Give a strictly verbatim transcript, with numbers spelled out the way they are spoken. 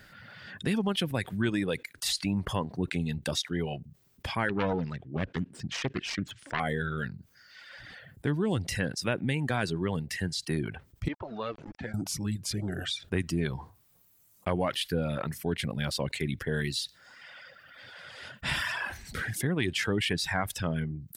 They have a bunch of like really like steampunk looking industrial pyro and like weapons and shit that shoots fire, and they're real intense. That main guy's a real intense dude. People love intense lead singers. They do. I watched, uh, unfortunately, I saw Katy Perry's fairly atrocious halftime